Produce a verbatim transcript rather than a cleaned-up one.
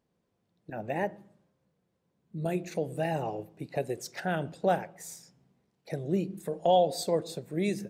Now that mitral valve, because it's complex, can leak for all sorts of reasons.